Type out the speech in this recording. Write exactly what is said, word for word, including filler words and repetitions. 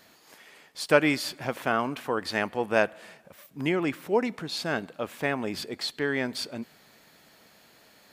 Studies have found, for example, that nearly forty percent of families experience an